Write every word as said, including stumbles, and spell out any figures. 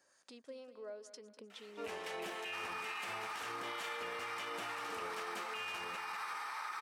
Deeply engrossed in congenial.